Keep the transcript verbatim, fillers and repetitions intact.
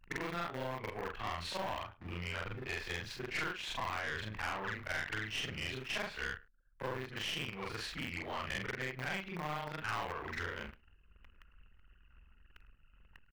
It was not long before Tom saw, looming up in the distance, the church spires and towering factory chimneys of Chester, for his machine was a speedy one and could make ninety miles an hour when driven.